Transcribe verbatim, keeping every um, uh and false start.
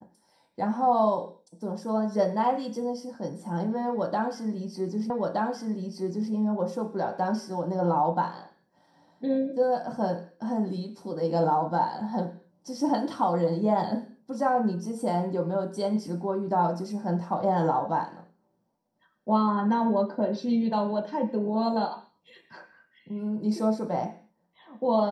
然后怎么说，忍耐力真的是很强，因为我当时离职，就是我当时离职，就是因为我受不了当时我那个老板，嗯，真的很很离谱的一个老板，很就是很讨人厌。不知道你之前有没有兼职过遇到就是很讨厌的老板呢？哇，那我可是遇到过太多了。嗯，你说说呗。我